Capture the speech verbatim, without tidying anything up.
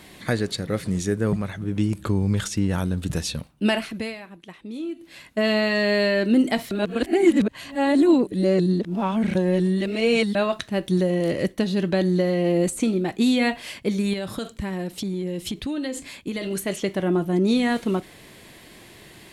حاجة تشرفني زادة ومرحبا بيك وميرسي على الانفيتاسيون. مرحبا عبد الحميد آه من أفهم لو المعر المال وقت هذه التجربة السينمائية اللي خذتها في في تونس إلى المسلسلات الرمضانية ثم